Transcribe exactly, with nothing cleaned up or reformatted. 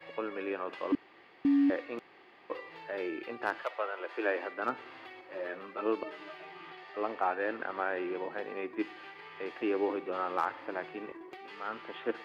boqol milyan oo dollar in ay inta ka badan la filay haddana dalal lan qaadeen ama ay waxaan inay dib ay ka yaboohi doonaan lacagta laakiin maanta shir